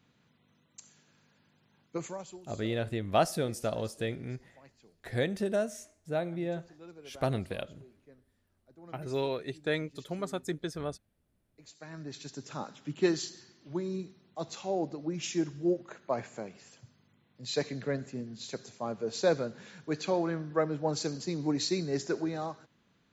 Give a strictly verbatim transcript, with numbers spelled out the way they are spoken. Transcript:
Aber je nachdem, was wir uns da ausdenken, könnte das, sagen wir, spannend werden. Also ich denke, der Thomas hat sich ein bisschen was... Expand this just a touch, because we are told that we should walk by faith. In Second Corinthians chapter five, verse seven, we're told in Romans one seventeen, we've already seen this, that we are